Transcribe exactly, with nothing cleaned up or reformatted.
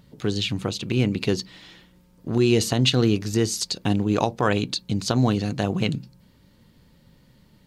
position for us to be in, because we essentially exist and we operate in some ways at their whim.